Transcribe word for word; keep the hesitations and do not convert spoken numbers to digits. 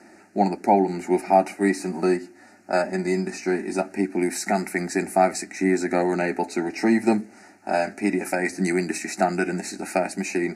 one of the problems we've had recently uh, in the industry is that people who scanned things in five or six years ago were unable to retrieve them. Um, P D F A is the new industry standard, and this is the first machine